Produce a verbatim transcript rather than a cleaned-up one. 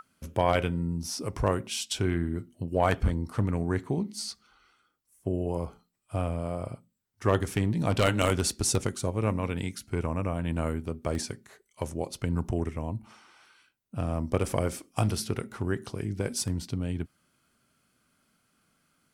Biden's approach to wiping criminal records for uh, drug offending. I don't know the specifics of it. I'm not an expert on it. I only know the basic of what's been reported on. Um, but if I've understood it correctly, that seems to me to